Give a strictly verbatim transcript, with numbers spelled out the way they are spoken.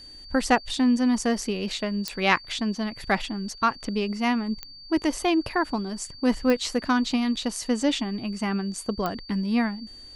Perceptions and associations, reactions and expressions ought to be examined with the same carefulness with which the conscientious physician examines the blood and the urine.